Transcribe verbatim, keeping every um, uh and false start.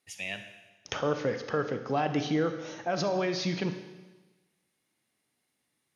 Yes, man. Perfect, perfect. Glad to hear. As always, you can